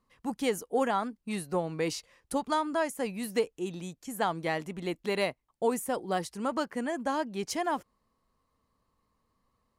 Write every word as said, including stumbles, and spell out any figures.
Bu kez oran yüzde on beş. Toplamdaysa yüzde elli iki zam geldi biletlere. Oysa Ulaştırma Bakanı daha geçen hafta